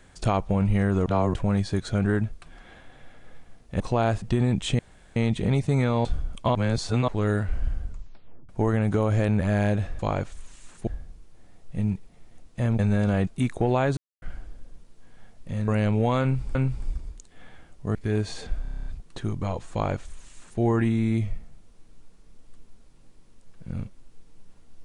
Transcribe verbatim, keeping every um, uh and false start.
top one here, the Dow twenty-six hundred. And class didn't change anything else on this and the blur. We're gonna go ahead and add five, four, and M, and then I equalize and RAM one. Work this to about five forty.